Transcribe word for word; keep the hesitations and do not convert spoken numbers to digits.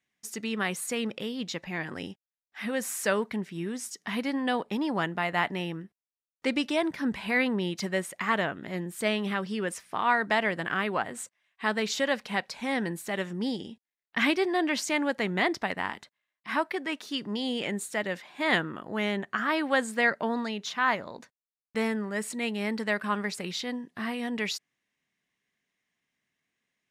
to be my same age, apparently. I was so confused. I didn't know anyone by that name. They began comparing me to this Adam and saying how he was far better than I was, how they should have kept him instead of me. I didn't understand what they meant by that. How could they keep me instead of him when I was their only child? Then, listening in to their conversation, I understood.